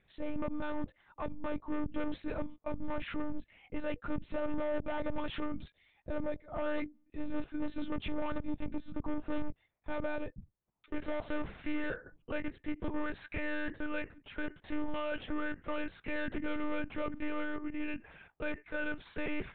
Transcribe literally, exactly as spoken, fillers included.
same amount of microdose of, of mushrooms as I could sell a bag of mushrooms. And I'm like, alright, is this, this is what you want? If you think this is a cool thing, how about it? It's also fear. Like, it's people who are scared to, like, trip too much, who are probably scared to go to a drug dealer who needed, like, kind of safe